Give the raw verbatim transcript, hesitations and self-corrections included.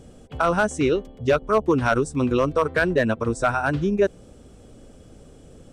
Alhasil, Jakpro pun harus menggelontorkan dana perusahaan hingga